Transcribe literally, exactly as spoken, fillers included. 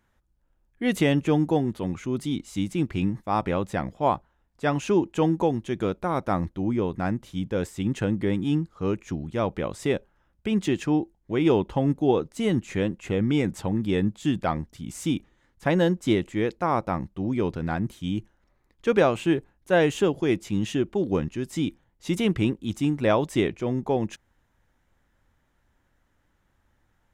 日前，中共总书记习近平发表讲话，讲述中共这个大党独有难题的形成原因和主要表现，并指出，唯有通过健全全面从严治党体系，才能解决大党独有的难题。就表示，在社会情势不稳之际，习近平已经了解中共